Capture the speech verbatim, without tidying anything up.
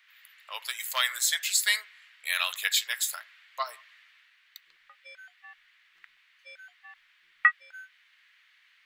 I hope that you find this interesting, and I'll catch you next time. Bye.